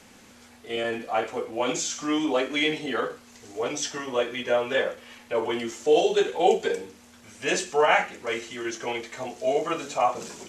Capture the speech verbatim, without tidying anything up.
And I put one screw lightly in here, and one screw lightly down there. Now when you fold it open, this bracket right here is going to come over the top of it.